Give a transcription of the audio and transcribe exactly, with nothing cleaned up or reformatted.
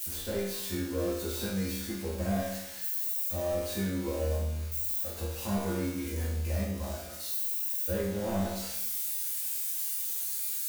the states to uh, to send these people back uh, to um, uh, to poverty and gang violence. They want